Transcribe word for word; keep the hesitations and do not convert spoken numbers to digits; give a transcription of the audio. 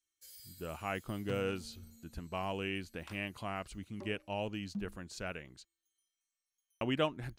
the high congas, the timbales, the hand claps. We can get all these different settings. We don't